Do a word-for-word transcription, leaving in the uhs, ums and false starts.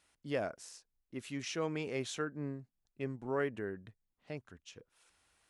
Yes, if you show me a certain embroidered handkerchief.